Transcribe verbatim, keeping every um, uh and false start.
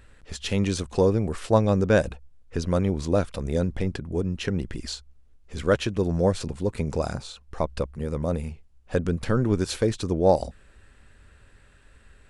His changes of clothing were flung on the bed. His money was left on the unpainted wooden chimney-piece. His wretched little morsel of looking-glass, propped up near the money, had been turned with its face to the wall.